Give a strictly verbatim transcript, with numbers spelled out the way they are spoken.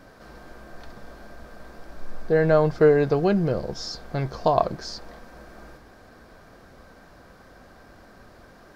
They're known for the windmills and clogs.